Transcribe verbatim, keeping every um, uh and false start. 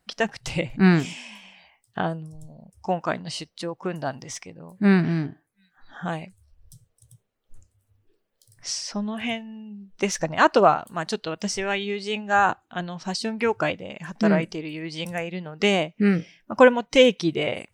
きたくて、うん、あの今回の出張を組んだんですけど、うんうん、はい。その辺ですかね。あとは、まあちょっと私は友人が、あの、ファッション業界で働いている友人がいるので、うんまあ、これも定期で